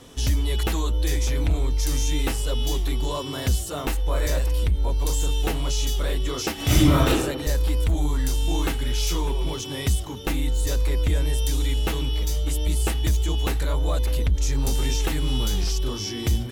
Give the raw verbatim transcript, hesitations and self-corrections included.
Скажи мне, кто ты, чему чужие заботы, главное сам в порядке. Вопросов помощи пройдешь мимо, без оглядки твой любой грешок можно искупить. Взяткой пьяный сбил ребенка и спит себе в теплой кроватке. К чему пришли мы, что же имеем?